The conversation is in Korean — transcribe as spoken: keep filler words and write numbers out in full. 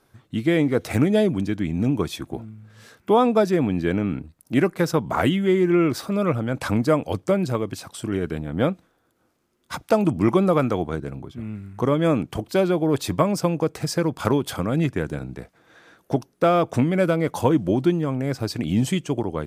이게 그러니까 되느냐의 문제도 있는 것이고 음. 또 한 가지의 문제는 이렇게 해서 마이웨이를 선언을 하면 당장 어떤 작업에 착수를 해야 되냐면 합당도 물 건너간다고 봐야 되는 거죠. 음. 그러면 독자적으로 지방선거 태세로 바로 전환이 돼야 되는데 국다 국민의당의 거의 모든 역량이 사실은 인수위 쪽으로 가